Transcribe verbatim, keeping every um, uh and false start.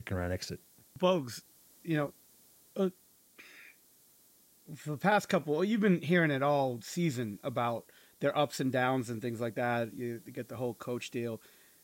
around exit. Folks, you know, uh, for the past couple, you've been hearing it all season about their ups and downs and things like that. You get the whole coach deal.